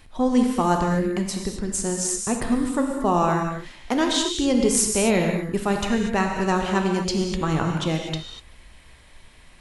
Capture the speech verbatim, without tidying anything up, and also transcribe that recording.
Holy Father, answered the princess, I come from far, and I should be in despair if I turned back without having attained my object.